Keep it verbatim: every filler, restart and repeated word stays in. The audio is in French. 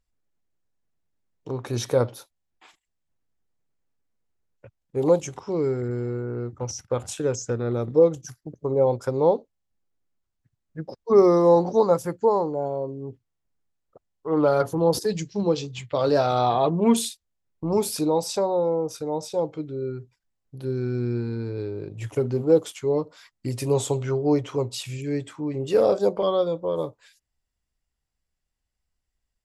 Ok, je capte. Mais moi, du coup, euh, quand je suis parti, là, c'est allé à la boxe, du coup, premier entraînement. Du coup, euh, en gros, on a fait quoi? On a, on a commencé, du coup, moi, j'ai dû parler à, à Mousse. Mousse, c'est l'ancien, c'est l'ancien un peu de, de, du club de boxe, tu vois. Il était dans son bureau et tout, un petit vieux et tout. Il me dit, ah, viens par là, viens par là.